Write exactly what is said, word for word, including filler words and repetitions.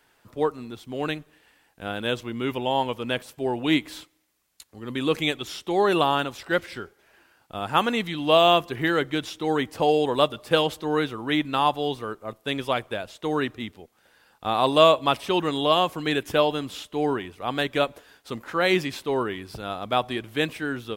Important this morning, uh, and as we move along over the next four weeks, we're going to be looking at the storyline of Scripture. Uh, how many of you love to hear a good story told, or love to tell stories, or read novels, or, or things like that? Story people. Uh, I love my children love for me to tell them stories. I make up some crazy stories uh, about the adventures of